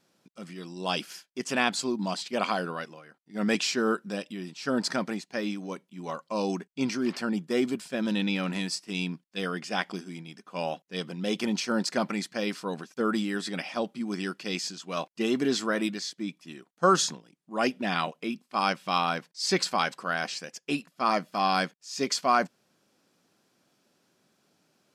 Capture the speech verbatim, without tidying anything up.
of your life. It's an absolute must. You got to hire the right lawyer. You're going to make sure that your insurance companies pay you what you are owed. Injury attorney David Feminini and his team, they are exactly who you need to call. They have been making insurance companies pay for over thirty years. They're going to help you with your case as well. David is ready to speak to you personally right now. eight five five, six five, C R A S H. That's eight five five, six five